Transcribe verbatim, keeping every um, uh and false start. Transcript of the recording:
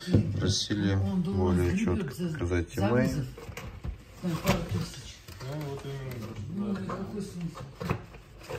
Просили более четко показать email.